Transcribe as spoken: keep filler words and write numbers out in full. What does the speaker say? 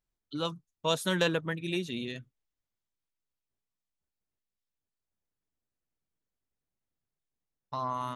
मतलब personal development के लिए चाहिए। हाँ